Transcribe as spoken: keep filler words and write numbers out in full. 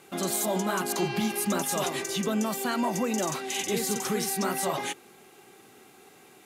समाजको बीचमा छ जीवन नसामा होइन यसो ख्रिस्टमा छ